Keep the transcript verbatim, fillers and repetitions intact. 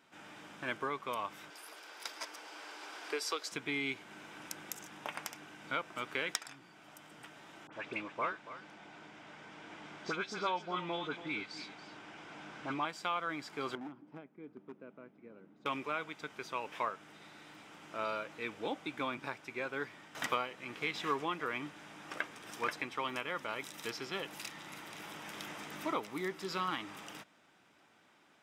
and it broke off. This looks to be, oh, okay, that came apart. So this is all one molded piece, and my soldering skills are not that good to put that back together. So I'm glad we took this all apart. Uh, it won't be going back together, but in case you were wondering what's controlling that airbag, this is it. What a weird design.